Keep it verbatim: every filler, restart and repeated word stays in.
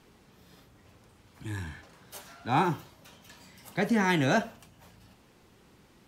Đó. Cái thứ hai nữa,